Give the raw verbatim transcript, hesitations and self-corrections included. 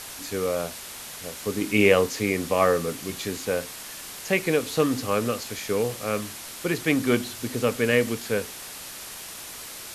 to uh, uh, for the E L T environment, which has uh, taken up some time, that's for sure. Um, but it's been good because I've been able to